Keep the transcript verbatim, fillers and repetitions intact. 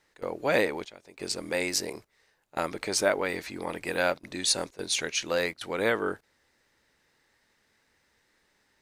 go away, which I think is amazing, um, because that way if you want to get up and do something, stretch your legs, whatever,